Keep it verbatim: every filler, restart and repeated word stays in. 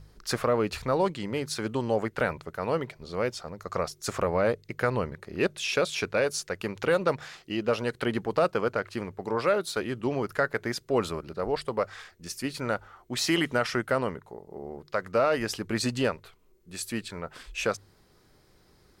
цифровые технологии имеется в виду новый тренд в экономике, называется она как раз цифровая экономика. И это сейчас считается таким трендом, и даже некоторые депутаты в это активно погружаются и думают, как это использовать для того, чтобы действительно усилить нашу экономику. Тогда, если президент действительно сейчас